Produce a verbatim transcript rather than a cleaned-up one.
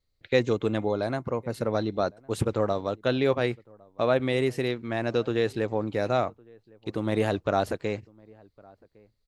के जो तूने बोला है ना प्रोफेसर वाली बात, उस पर थोड़ा वर्क कर लियो भाई। और भाई मेरी सिर्फ, मैंने तो तुझे इसलिए फ़ोन किया था कि तू मेरी हेल्प करा सके।